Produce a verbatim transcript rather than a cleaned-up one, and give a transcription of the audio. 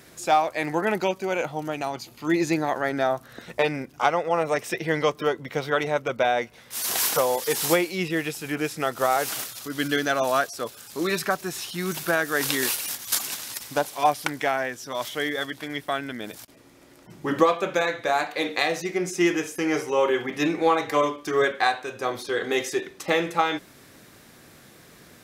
out, and we're gonna go through it at home right now. It's freezing out right now, and I don't want to like sit here and go through it because we already have the bag, so it's way easier just to do this in our garage. We've been doing that a lot. So but we just got this huge bag right here. That's awesome, guys. So I'll show you everything we found in a minute. We brought the bag back, and as you can see, this thing is loaded. We didn't want to go through it at the dumpster. It makes it ten times